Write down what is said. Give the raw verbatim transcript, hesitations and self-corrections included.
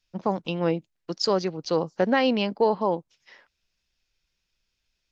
风因为不做就不做，可那一年过后，